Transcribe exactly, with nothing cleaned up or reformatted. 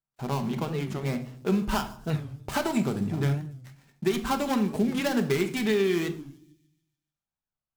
처럼 이거는 일종의 음파, 네. 파동이거든요. 네. 근데 이 파동은 공기라는 매질을